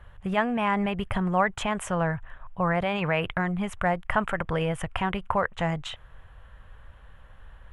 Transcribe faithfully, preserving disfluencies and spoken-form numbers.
the young man may become Lord Chancellor, or at any rate earn his bread comfortably as a county court judge.